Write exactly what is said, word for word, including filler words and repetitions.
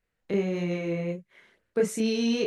Eh, pues sí,